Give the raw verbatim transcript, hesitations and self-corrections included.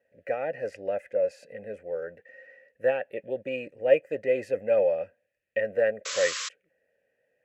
God has left us in his word that it will be like the days of Noah and then Christ.